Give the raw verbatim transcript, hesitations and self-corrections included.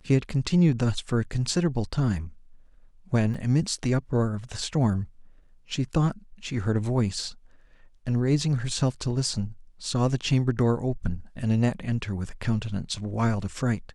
He had continued thus for a considerable time, when, amidst the uproar of the storm, she thought she heard a voice, and raising herself to listen, saw the chamber door open, and Annette enter with a countenance of wild affright.